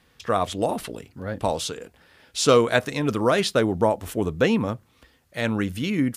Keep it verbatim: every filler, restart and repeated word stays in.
drives lawfully, right. Paul said. So at the end of the race, they were brought before the Bema and reviewed